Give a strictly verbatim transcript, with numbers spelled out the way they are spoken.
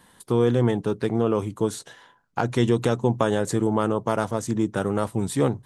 Todo elemento tecnológico es aquello que acompaña al ser humano para facilitar una función.